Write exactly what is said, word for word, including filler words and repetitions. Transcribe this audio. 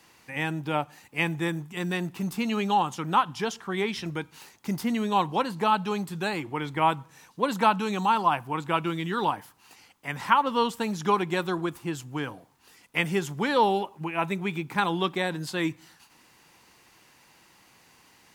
And uh, and then and then continuing on. So not just creation, but continuing on. What is God doing today? What is God What is God doing in my life? What is God doing in your life? And how do those things go together with His will? And His will, I think we could kind of look at and say,